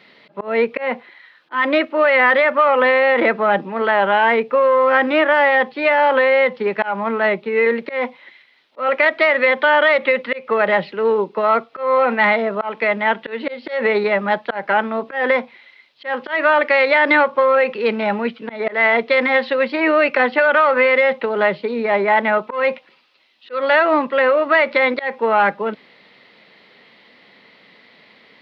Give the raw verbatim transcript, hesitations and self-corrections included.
Poike, ani poja repole, repot mulle raiku, ani rajat sijalle, sika mulle kylke. Olkaa terve, tareityt rikkuodas luukokko, mä hei valkeen järtuisi se veijämättä kannu päälle. Sieltä sai valkeen jäne poik, inne muistina jälkeen, susi uika soro veres tule siia jäne poik. Sulle umple uvechen ja kuakun.